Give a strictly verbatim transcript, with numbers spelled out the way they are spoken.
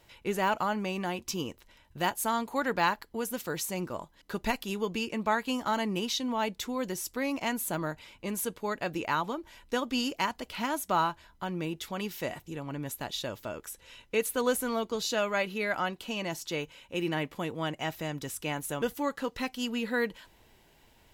is out on May nineteenth. That song, Quarterback, was the first single. Kopecky will be embarking on a nationwide tour this spring and summer in support of the album. They'll be at the Casbah on May twenty-fifth. You don't want to miss that show, folks. It's the Listen Local show right here on K N S J eighty-nine point one F M Descanso. Before Kopecky, we heard